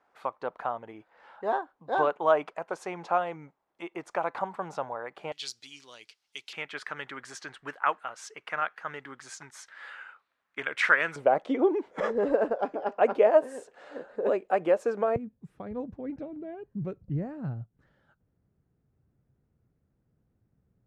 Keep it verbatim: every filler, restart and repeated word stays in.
fucked up comedy. Yeah, yeah. But, like, at the same time, it, it's got to come from somewhere. It can't just be, like, it can't just come into existence without us. It cannot come into existence in a trans vacuum, I guess. Like, I guess is my final point on that. But, yeah.